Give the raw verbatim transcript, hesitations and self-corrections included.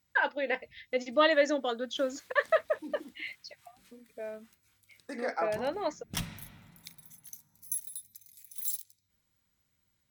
Après il a il a dit: «Bon allez vas-y on parle d'autre chose». Tu vois? Donc heu Tu sais donc heu, non, qu'avant non ça